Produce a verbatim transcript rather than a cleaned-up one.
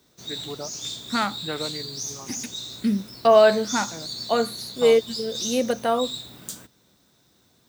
हाँ जगह नहीं मिलती। और हाँ और फिर ये बताओ